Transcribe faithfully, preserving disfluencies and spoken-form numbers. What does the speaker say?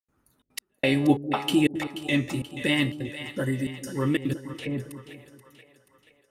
Today we'll be key empty, abandoned, ready to remember the table.